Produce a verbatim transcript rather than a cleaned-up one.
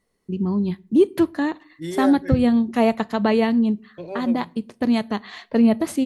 di maunya gitu Kak, Iya, sama tuh kayak yang kayak kakak bayangin, ada itu ternyata ternyata si